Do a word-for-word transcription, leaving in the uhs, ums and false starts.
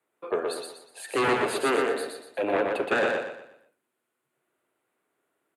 scaled the stairs and went to bed.